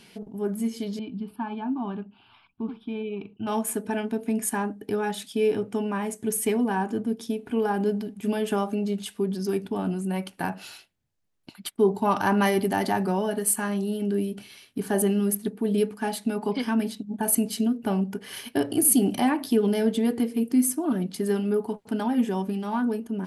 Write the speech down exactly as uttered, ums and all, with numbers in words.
Vou desistir de de sair agora, porque, nossa, parando pra pensar, eu acho que eu tô mais para o seu lado do que para o lado do de uma jovem de, tipo, dezoito anos, né, que tá, tipo, com a maioridade agora, saindo e e fazendo estripulia, porque eu acho que meu corpo realmente não tá sentindo tanto. Eu e sim, é aquilo, né, eu devia ter feito isso antes, eu meu corpo não é jovem, não aguento mais.